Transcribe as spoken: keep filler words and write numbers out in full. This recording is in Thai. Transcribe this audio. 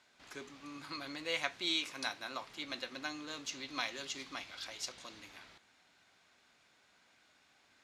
คือมันไม่ได้แฮปปี้ขนาดนั้นหรอกที่มันจะมาตั้งเริ่มชีวิตใหม่เริ่มชีวิตใหม่กับใครสักคนหนึ่ง